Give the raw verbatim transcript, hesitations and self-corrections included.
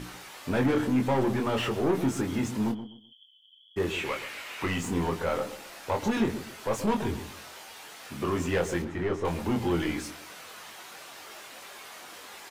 На верхней палубе нашего офиса есть м***ящего, пояснила Кара. Поплыли? Посмотрим? Друзья с интересом выплыли из